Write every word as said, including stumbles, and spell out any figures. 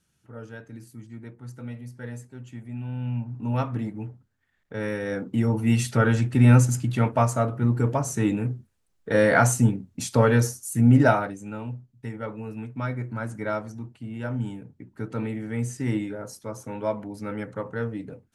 O projeto ele surgiu depois também de uma experiência que eu tive num, num abrigo. É, e eu vi histórias de crianças que tinham passado pelo que eu passei, né? É, assim, histórias similares, não teve algumas muito mais, mais graves do que a minha, porque eu também vivenciei a situação do abuso na minha própria vida.